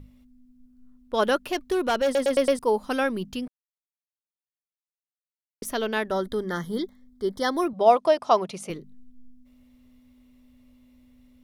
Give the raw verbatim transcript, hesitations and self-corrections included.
পদক্ষেপটোৰ বাবে কৌশলৰ মিটিং পৰিচালনাৰ দলটো নাহিল তেতিয়া মোৰ বৰকৈ খং উঠিছিল।